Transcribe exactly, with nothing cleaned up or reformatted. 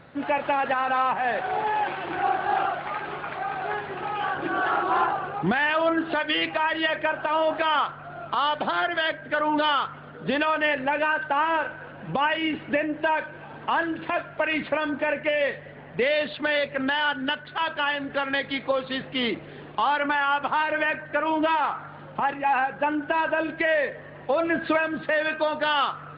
करता जा रहा है। मैं उन सभी कार्यकर्ताओं का आभार व्यक्त करूंगा जिन्होंने लगातार बाईस दिन तक अनथक परिश्रम करके देश में एक नया नक्शा कायम करने की कोशिश की। और मैं आभार व्यक्त करूंगा हर जनता दल के उन स्वयं सेवकों का